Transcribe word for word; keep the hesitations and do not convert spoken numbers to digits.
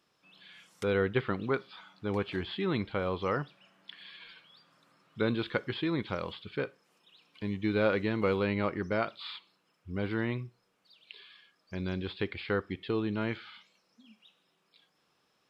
that are a different width than what your ceiling tiles are, then just cut your ceiling tiles to fit. And you do that again by laying out your bats, measuring, and then just take a sharp utility knife